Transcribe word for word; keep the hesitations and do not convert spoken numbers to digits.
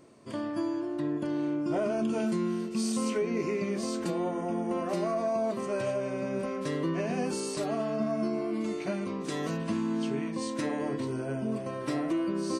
and the three score of them is sunken, three score dead.